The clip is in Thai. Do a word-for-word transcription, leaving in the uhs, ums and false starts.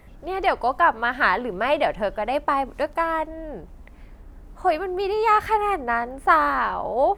เนี่ยเดี๋ยวก็กลับมาหาหรือไม่เดี๋ยวเธอก็ได้ไปด้วยกันเฮ้ยมันไม่ได้ยากขนาดนั้นสาว